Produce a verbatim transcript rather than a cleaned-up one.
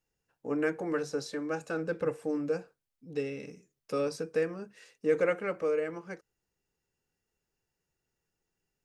una conversación bastante profunda de todo ese tema. Yo creo que lo podríamos